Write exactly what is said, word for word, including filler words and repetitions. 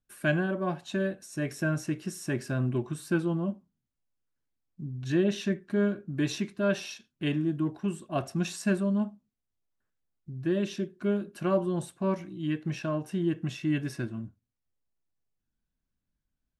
Fenerbahçe seksen sekiz seksen dokuz sezonu. C şıkkı Beşiktaş elli dokuz altmış sezonu. D şıkkı Trabzonspor yetmiş altı yetmiş yedi sezonu.